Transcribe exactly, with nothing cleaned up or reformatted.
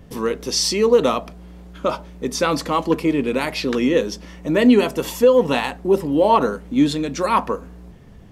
for it to seal it up. It sounds complicated, it actually is. And then you have to fill that with water using a dropper.